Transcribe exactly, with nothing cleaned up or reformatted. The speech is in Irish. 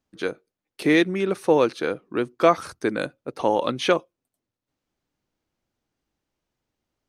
céad míle fáilte roimh gach duine atá anseo.